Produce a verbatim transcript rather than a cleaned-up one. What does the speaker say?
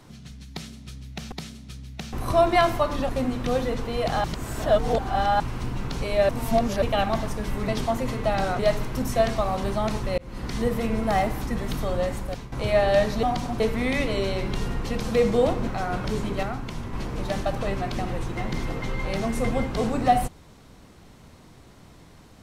Première fois que j'ai fait Nico, j'étais à Savoie et euh, j'ai carrément parce que je voulais, je pensais que c'était un théâtre toute seule pendant deux ans, j'étais living life to the fullest. Et euh, je l'ai vu et j'ai trouvé beau, un Brésilien, et j'aime pas trop les mannequins brésiliens. Et donc au bout, au bout de la